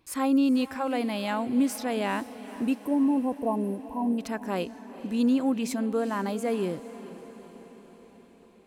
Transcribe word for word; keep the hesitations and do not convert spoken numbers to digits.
शाइनीनि खावलायनायाव मिश्राया बिक्रम मल्हत्रानि फावनि थाखाय बिनि अडिशनबो लानाय जायो।